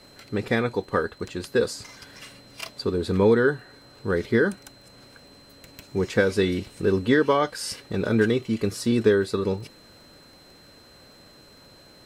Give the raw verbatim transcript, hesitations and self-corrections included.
mechanical part, which is this. So there's a motor right here, which has a little gearbox, and underneath you can see there's a little